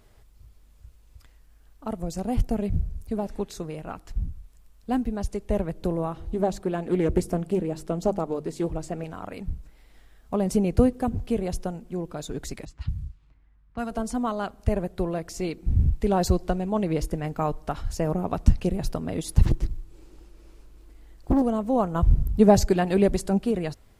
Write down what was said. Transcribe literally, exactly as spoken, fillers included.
Arvoisa rehtori, hyvät kutsuvieraat. Lämpimästi tervetuloa Jyväskylän yliopiston kirjaston satavuotisjuhlaseminaariin. Olen Sini Tuikka kirjaston julkaisuyksiköstä. Toivotan samalla tervetulleeksi tilaisuuttamme moniviestimen kautta seuraavat kirjastomme ystävät. Kuluvana vuonna Jyväskylän yliopiston kirjasto